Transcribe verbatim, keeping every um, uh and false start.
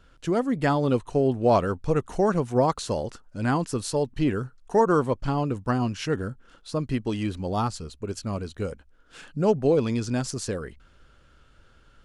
To every gallon of cold water, put a quart of rock salt, an ounce of saltpeter, quarter of a pound of brown sugar. Some people use molasses, but it's not as good. No boiling is necessary.